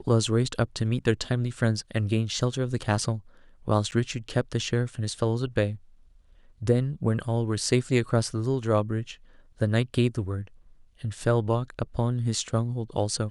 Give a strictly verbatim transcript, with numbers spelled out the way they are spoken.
was raised up to meet their timely friends and gain shelter of the castle, whilst Richard kept the sheriff and his fellows at bay. Then, when all were safely across the little drawbridge, the knight gave the word, and fell back upon his stronghold also.